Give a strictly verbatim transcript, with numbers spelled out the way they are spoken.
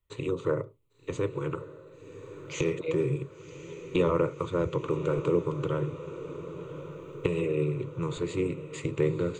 Sí, o sea, esa es buena. Sí. Este, y ahora, o sea, para preguntarte lo contrario, eh, no sé si, si tengas